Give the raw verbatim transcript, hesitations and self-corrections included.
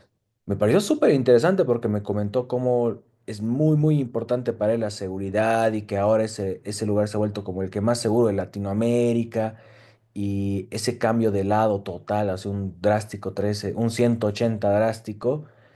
Me pareció súper interesante porque me comentó cómo es muy, muy importante para él la seguridad y que ahora ese, ese lugar se ha vuelto como el que más seguro de Latinoamérica y ese cambio de lado total, hace un drástico trece un ciento ochenta drástico.